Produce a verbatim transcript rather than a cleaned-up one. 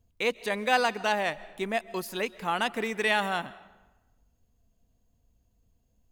ਇਹ ਚੰਗਾ ਲੱਗਦਾ ਹੈ ਕਿ ਮੈਂ ਉਸ ਲਈ ਖਾਣਾ ਖ਼ਰੀਦ ਰਿਹਾ ਹਾਂ।